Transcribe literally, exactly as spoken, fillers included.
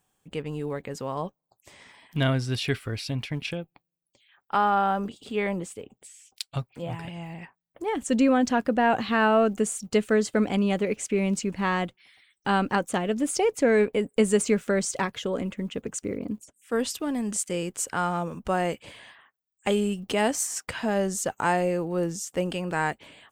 giving you work as well. Now, is this your first internship? Um, here in the States. Oh, yeah, okay. yeah, yeah. Yeah. So, do you want to talk about how this differs from any other experience you've had um, outside of the States, or is, is this your first actual internship experience? First one in the States. Um, but I guess because I was thinking that